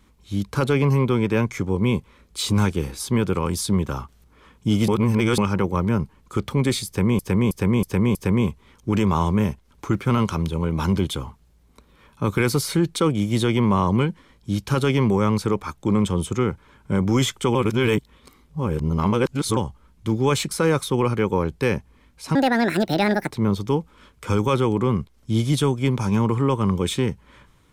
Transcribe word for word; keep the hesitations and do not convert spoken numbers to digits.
이타적인 행동에 대한 규범이 진하게 스며들어 있습니다. 이기 모든 행동을 하려고 하면 그 통제 시스템이 시스템이 시스템이 시스템이 시스템이 우리 마음에 불편한 감정을 만들죠. 그래서 슬쩍 이기적인 마음을 이타적인 모양새로 바꾸는 전술을 무의식적으로 늘 아마겟서 누구와 식사 약속을 하려고 할 때 상대방을 많이 배려하는 것 같으면서도 결과적으로는 이기적인 방향으로 흘러가는 것이